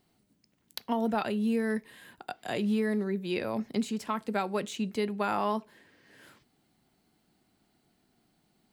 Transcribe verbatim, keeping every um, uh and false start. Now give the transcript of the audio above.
all about a year, a year in review. And she talked about what she did well,